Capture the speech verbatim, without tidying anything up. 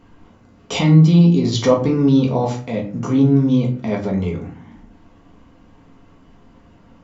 Candy is dropping me off at Greenmead Avenue.